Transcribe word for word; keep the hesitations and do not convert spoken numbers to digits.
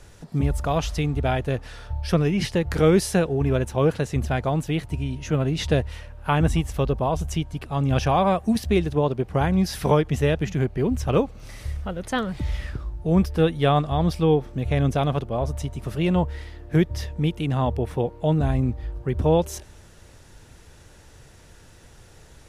Wir zu Gast sind die beiden Journalistengrössen, ohne jetzt heucheln, sind zwei ganz wichtige Journalisten. Einerseits von der Basler Zeitung Anja Schara, ausgebildet worden bei Prime News. Freut mich sehr, bist du heute bei uns. Hallo. Hallo zusammen. Und der Jan Amslo, wir kennen uns auch noch von der Basler Zeitung von früher noch, heute Mitinhaber von Online Reports.